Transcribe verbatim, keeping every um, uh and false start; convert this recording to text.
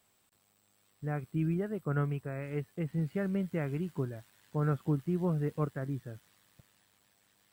La actividad económica es esencialmente agrícola, con los cultivos de hortalizas.